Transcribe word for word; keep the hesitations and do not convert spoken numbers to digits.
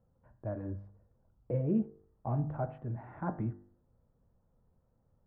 that is A, untouched and happy,